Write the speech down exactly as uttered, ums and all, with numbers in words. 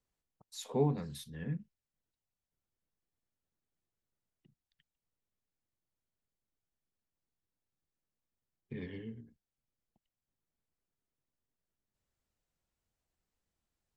そうなんですね。ええ。